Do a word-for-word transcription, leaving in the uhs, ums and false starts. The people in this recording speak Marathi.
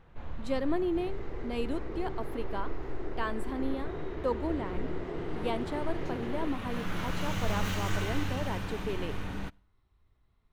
जर्मनीने नैऋत्य आफ्रिका, टांझानिया, टोगोलँड यांच्यावर पहिल्या महायुद्धाच्या पराभवापर्यंत राज्य केले.